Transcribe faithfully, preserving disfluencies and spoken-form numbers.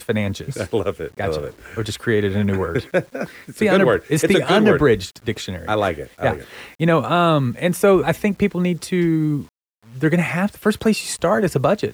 Finances. I love it. Gotcha. I love it. Or just created a new word. It's the a good un- word. It's, it's the unabridged word. Dictionary. I like it. I yeah. like it. You know, um, and so I think people need to, they're going to have, the first place you start is a budget.